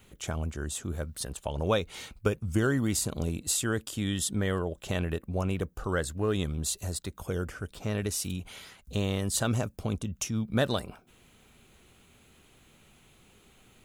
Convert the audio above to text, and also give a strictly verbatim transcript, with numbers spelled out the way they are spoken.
challengers who have since fallen away. But very recently, Syracuse mayoral candidate Juanita Perez Williams has declared her candidacy, and some have pointed to meddling.